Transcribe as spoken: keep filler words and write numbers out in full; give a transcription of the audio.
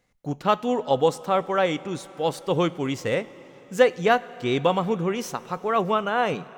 কোঠাটোৰ অৱস্থাৰ পৰা এইটো স্পষ্ট হৈ পৰিছে যে ইয়াক কেইবামাহো ধৰি চাফা কৰা হোৱা নাই